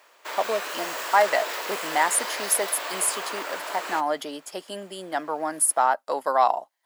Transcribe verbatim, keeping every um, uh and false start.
public and private, with Massachusetts Institute of Technology taking the number one spot overall.